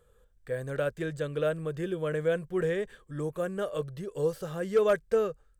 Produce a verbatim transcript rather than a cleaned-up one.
कॅनडातील जंगलांमधील वणव्यांपुढे लोकांना अगदी असहाय्य वाटतं.